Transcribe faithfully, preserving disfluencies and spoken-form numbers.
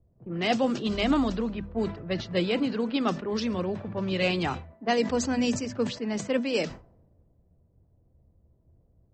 nebom i nemamo drugi put, već da jedni drugima pružimo ruku pomirenja. Da li poslanici Skupštine Srbije